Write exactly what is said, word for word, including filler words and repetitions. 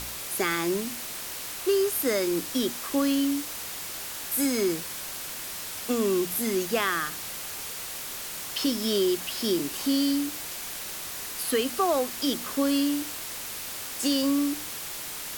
三，理顺一开，子五子也，辟以平天，随风一开，今